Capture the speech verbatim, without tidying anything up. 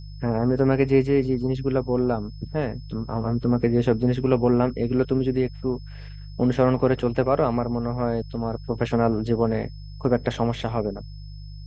হ্যাঁ, আমি তোমাকে যে যে যে জিনিসগুলো বললাম, হ্যাঁ, তুম- আমি তোমাকে যে সব জিনিসগুলো বললাম, এগুলো তুমি যদি একটু অনুসরণ করে চলতে পারো, আমার মনে হয় তোমার প্রফেশনাল জীবনে খুব একটা সমস্যা হবে না।